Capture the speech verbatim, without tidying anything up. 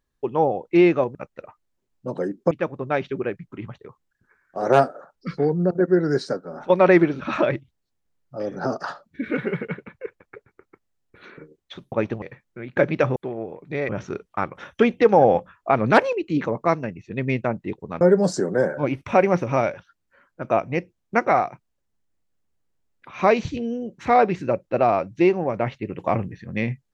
の映画を見たら、なんかいっぱい見たことない人ぐらいびっくりしましたよ。あら、そんなレベルでしたか。そんなレベルです。はい。あら。ちょっと書いてもね、一回見た方とね、思います。あのと言っても、あの何見ていいか分かんないんですよね、名探偵コナン。ありますよね。いっぱいあります。はい。なんか、ね、なんか、配信サービスだったら全話出してるとかあるんですよね。